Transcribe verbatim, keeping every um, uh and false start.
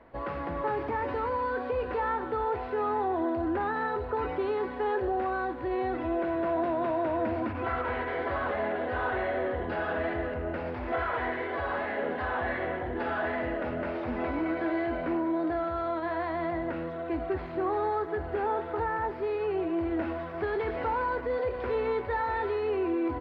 Un cadeau qui garde au chaud, même quand il fait moins zéro. Noël, Noël, Noël, Noël, Noël, Noël, Noël. Je voudrais pour Noël quelque chose de fragile. Ce n'est pas une chrysalide.